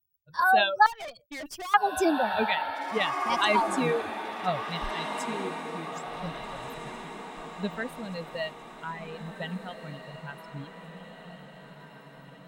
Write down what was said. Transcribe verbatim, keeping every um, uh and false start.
Oh, so, love it! Your travel Tinder. Okay, yeah. That's I have two. Oh man, I have two huge Tinder stories. The first one is that I have been in California for the past week.